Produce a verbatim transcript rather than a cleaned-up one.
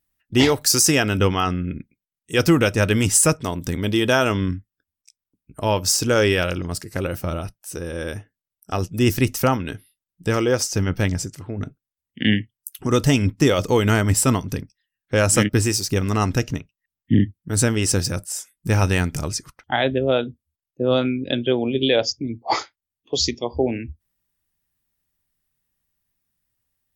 Det är också scenen då man... Jag trodde att jag hade missat någonting, men det är ju där de avslöjar, eller vad man ska kalla det för, att eh, allt, det är fritt fram nu. Det har löst sig med pengasituationen. Mm. Och då tänkte jag att oj, nu har jag missat någonting. För jag satt mm. precis och skrev någon anteckning. Mm. Men sen visade det sig att det hade jag inte alls gjort. Nej, det var, det var en, en rolig lösning på, på situationen.